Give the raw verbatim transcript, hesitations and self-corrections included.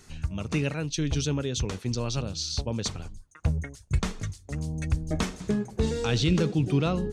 Martí Garrancho i Josep Maria Soler. Fins aleshores, bon vespre. Agenda cultural